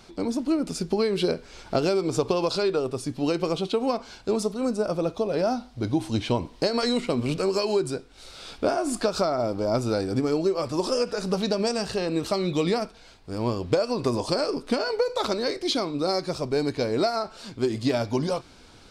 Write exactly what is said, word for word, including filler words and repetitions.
הם מספרים את הסיפורים שהרבא מספר בחיידר, את הסיפורי פרשת שבוע, הם מספרים את זה, אבל הכל היה בגוף ראשון. הם היו שם, פשוט הם ראו את זה. ואז ככה, ואז הילדים היו אומרים, אתה זוכר איך דוד המלך נלחם עם גוליית? והוא אומר, ברל, אתה זוכר? כן, בטח, אני הייתי שם. זה היה ככה בעמק האלה, והגיע גוליית.